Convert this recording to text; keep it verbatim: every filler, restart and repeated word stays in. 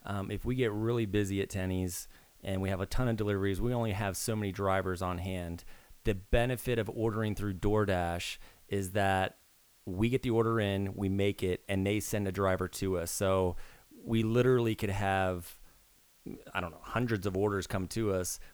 Um, if we get really busy at Tenny's and we have a ton of deliveries, we only have so many drivers on hand. The benefit of ordering through DoorDash is that we get the order in, we make it, and they send a driver to us. So we literally could have, I don't know, hundreds of orders come to us.